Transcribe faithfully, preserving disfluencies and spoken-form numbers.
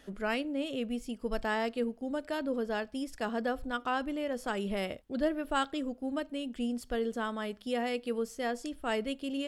O'Brien ने ABC को बताया कि हुकूमत का दो हज़ार तीस का हदफ नाकाबिले रसाई है। उधर वफाकी हुकूमत ने ग्रीन्स पर इल्जाम आयद किया है कि वो सियासी फायदे के लिए